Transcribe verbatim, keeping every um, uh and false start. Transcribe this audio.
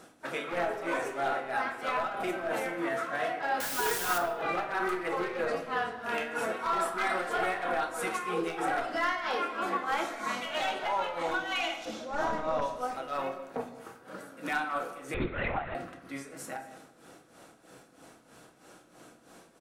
Okay, you have two as well, yeah. So people are seniors, right? So what I'm going to do is this meal was spent about sixteen days ago. You guys, what? Oh, hello. Now, is anybody want to do this?